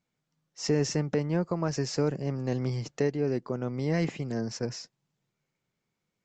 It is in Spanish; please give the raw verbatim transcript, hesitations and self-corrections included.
Se desempeñó como asesor en el Ministerio de Economía y Finanzas.